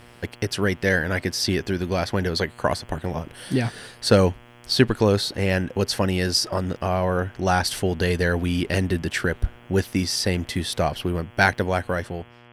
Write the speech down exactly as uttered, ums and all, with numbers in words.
like it's right there, and I could see it through the glass windows, like across the parking lot. Yeah. So super close. And what's funny is on our last full day there, we ended the trip with these same two stops. We went back to Black Rifle,